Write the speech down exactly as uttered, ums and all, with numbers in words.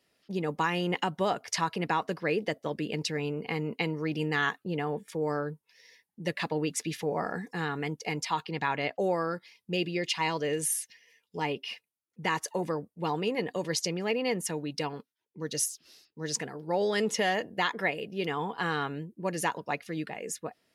you know, buying a book, talking about the grade that they'll be entering and, and reading that, you know, for the couple weeks before, um, and, and talking about it. Or maybe your child is like, that's overwhelming and overstimulating. And so we don't, we're just, we're just going to roll into that grade, you know? Um, what does that look like for you guys? What,